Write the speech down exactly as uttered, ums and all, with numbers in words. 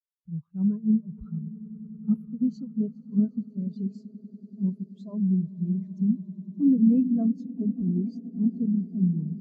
Programma in opgang, afgewisseld met orgelversies over Psalm honderdnegentien van de Nederlandse componist Antonie van Noort.